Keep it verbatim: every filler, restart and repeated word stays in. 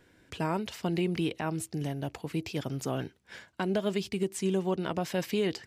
plant, von dem die ärmsten Länder profitieren sollen. Andere wichtige Ziele wurden aber verfehlt.